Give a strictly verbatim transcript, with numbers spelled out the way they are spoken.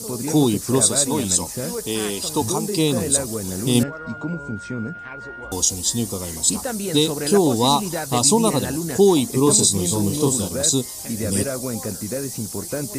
行為プロセスの依存、えー、人関係の依存、えー、初日に伺いました。で、今日はその中でも行為プロセスの依存の一つであります